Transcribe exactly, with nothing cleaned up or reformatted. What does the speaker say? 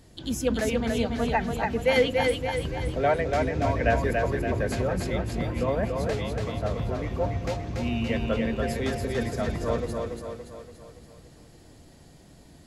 Y siempre bienvenido. ¿A qué te dedicas? Hola, vale, vale, no, gracias, gracias por la invitación. Sí, sí, Robert, soy contador público y actualmente estoy especializado en todos los